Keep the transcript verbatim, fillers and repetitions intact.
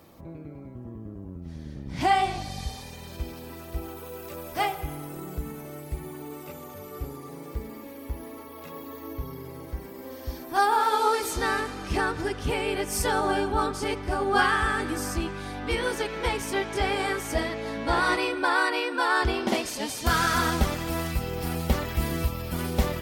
Hey, hey. Oh, it's not complicated, so it won't take a while. You see, music makes her dance, and money, money, money makes her smile.